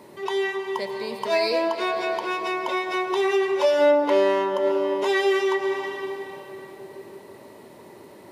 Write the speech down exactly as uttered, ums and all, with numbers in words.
fifty-three.